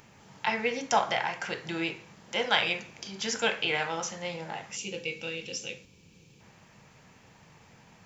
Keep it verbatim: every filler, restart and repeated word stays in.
I really thought that I could do it then like you you just go to A levels and then you like see the paper you just like